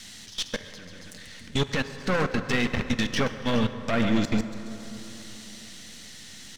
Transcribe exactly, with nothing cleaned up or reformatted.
spectrum. You can store the data in the job mode by using